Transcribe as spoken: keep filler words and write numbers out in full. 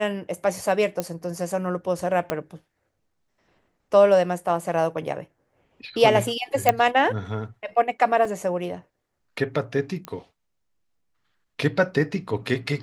espacios abiertos, entonces eso no lo puedo cerrar, pero pues todo lo demás estaba cerrado con llave. Y a la Híjole, siguiente qué- semana ajá. me pone cámaras de seguridad. Qué patético, qué patético, qué, qué,